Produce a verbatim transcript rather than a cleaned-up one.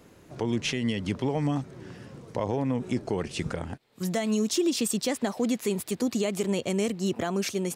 Получение диплома, погонов и кортика. В здании училища сейчас находится Институт ядерной энергии и промышленности.